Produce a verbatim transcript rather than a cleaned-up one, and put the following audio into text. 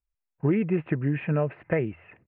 Redistribution of space.